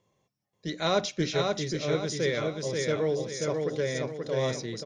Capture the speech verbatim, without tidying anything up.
The Archbishop is overseer of several suffragan dioceses.